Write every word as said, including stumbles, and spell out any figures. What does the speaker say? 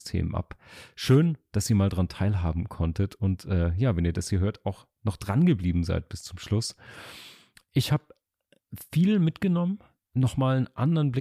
Themen ab. Schön, dass ihr mal dran teilhaben konntet und äh, ja, wenn ihr das hier hört, auch noch dran geblieben seid bis zum Schluss. Ich habe viel mitgenommen, nochmal einen anderen